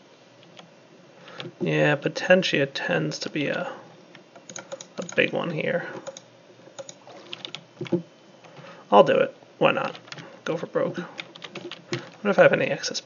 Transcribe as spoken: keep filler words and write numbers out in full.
Yeah, Potentia tends to be a, a big one here. I'll do it. Why not? Go for broke. I wonder if I have any excess